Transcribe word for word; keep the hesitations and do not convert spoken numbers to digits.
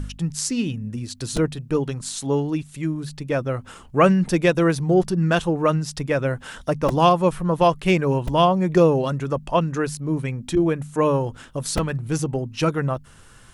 and seeing these deserted buildings slowly fuse together, run together as molten metal runs together, like the lava from a volcano of long ago under the ponderous moving to and fro of some invisible juggernaut.